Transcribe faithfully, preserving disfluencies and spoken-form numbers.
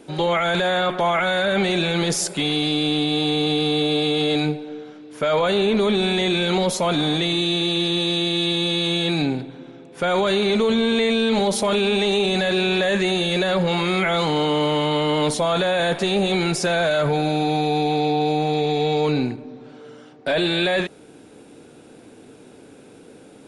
على طعام المسكين فويل للمصلين فويل للمصلين الذين هم عن صلاتهم ساهون الذي